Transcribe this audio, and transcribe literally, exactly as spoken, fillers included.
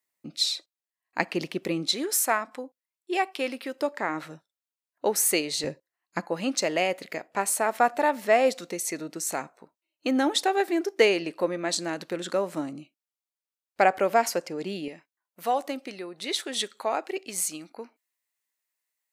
aquele que prendia o sapo e aquele que o tocava. Ou seja, a corrente elétrica passava através do tecido do sapo e não estava vindo dele, como imaginado pelos Galvani. Para provar sua teoria, Volta empilhou discos de cobre e zinco,